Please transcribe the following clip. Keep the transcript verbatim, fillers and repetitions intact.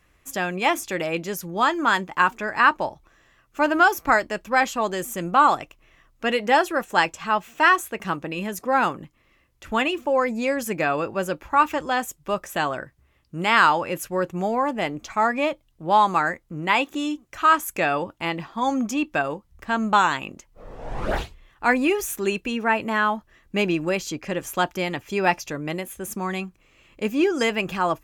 milestone yesterday, just one month after Apple. For the most part, the threshold is symbolic, but it does reflect how fast the company has grown. twenty-four years ago, it was a profitless bookseller. Now it's worth more than Target, Walmart, Nike, Costco, and Home Depot combined. Are you sleepy right now? Maybe wish you could have slept in a few extra minutes this morning? If you live in California,